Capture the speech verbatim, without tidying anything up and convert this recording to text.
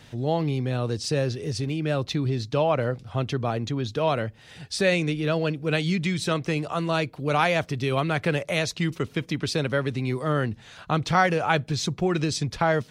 long email that says it's an email to his daughter, Hunter Biden, to his daughter, saying that, you know, when, when you do something unlike what I have to do, I'm not going to ask you for fifty percent of everything you earn. I'm tired of, I've supported this entire